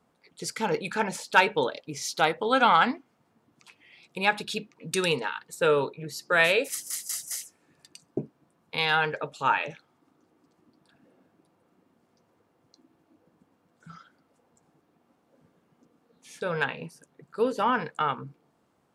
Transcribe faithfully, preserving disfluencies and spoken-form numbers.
just kind of, you kind of stifle it. You stifle it on, and you have to keep doing that. So you spray and apply. So nice. It goes on um,